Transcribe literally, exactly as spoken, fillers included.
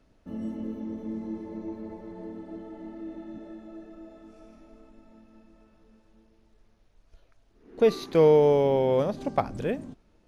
Questo nostro padre